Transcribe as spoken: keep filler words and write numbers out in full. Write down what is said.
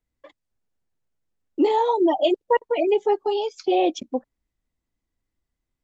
Não, não, ele foi, ele foi conhecer, tipo,